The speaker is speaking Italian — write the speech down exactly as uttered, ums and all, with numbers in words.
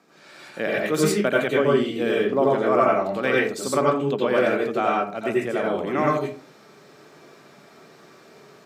È così perché poi eh, il blog allora era molto lento, soprattutto poi era letto da addetti ai lavori, no?